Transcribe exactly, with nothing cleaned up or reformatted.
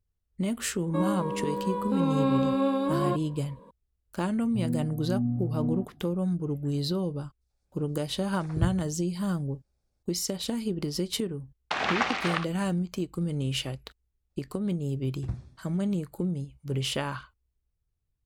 nekushuuma aha bicweka ikumi n'ibiri ahari igana, kandi omuyaga niguza kuhuha gurikutoora omu burugu izooba kuruga shaaha munaana z'eihangwe kuhisa shaaha ibiri z'ekiro gurikugendera aha miti ikumi n'ishatu, ikumi n'ibiri hamwe n'ikumi buri shaaha.